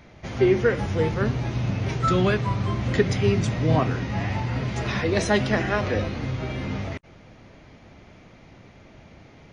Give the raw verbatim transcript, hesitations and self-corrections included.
Favorite flavor? Dole Whip contains water. I guess I can't have it.